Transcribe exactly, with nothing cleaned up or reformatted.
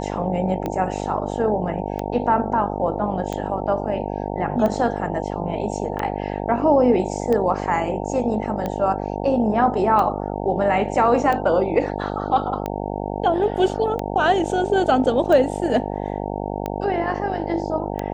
成员也比较少，所以我们一般办活动的时候都会两个社团的成员一起来。然后我有一次我还建议他们说，哎，你要不要我们来教一下德语？想说不是华语社社长怎么回事？对啊，他们就说